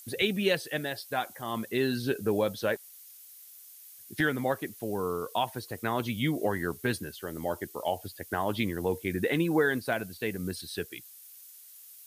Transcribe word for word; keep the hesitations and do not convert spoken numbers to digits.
A B S M S dot com is the website. If you're in the market for office technology, you or your business are in the market for office technology, and you're located anywhere inside of the state of Mississippi,